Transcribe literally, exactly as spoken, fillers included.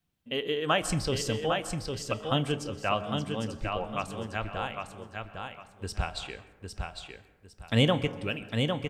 It, it might seem so simple. It might seem so simple. Hundreds of thousands, hundreds millions of people across the world have died. This past year. This past year. This past year. And they don't get to do anything. And they don't get.